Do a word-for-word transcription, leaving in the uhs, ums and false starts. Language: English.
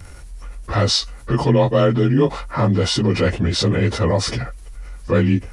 پس به کلاهبرداری و همدستی با جک میسون اعتراض کرد، ولی